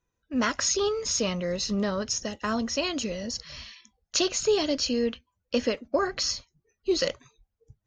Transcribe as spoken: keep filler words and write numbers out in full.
Maxine Sanders notes that Alexandria's takes the attitude, if it works, use it.